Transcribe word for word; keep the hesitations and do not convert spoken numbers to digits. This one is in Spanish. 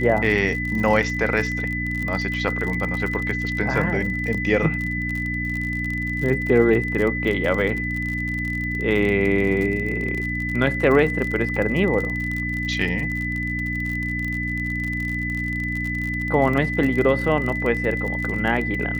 yeah. eh, no es terrestre. No has hecho esa pregunta, no sé por qué estás pensando ah. en, en tierra. No es terrestre, ok, a ver. Eh, no es terrestre, pero es carnívoro. Sí. Como no es peligroso, no puede ser como que un águila,